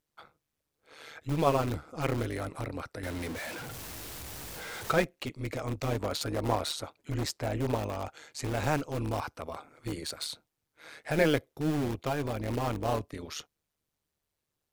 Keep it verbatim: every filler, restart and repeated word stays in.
Jumalan armeliaan armahtajan nimeen. Kaikki, mikä on taivaassa ja maassa, ylistää Jumalaa, sillä hän on mahtava, viisas. Hänelle kuuluu taivaan ja maan valtius.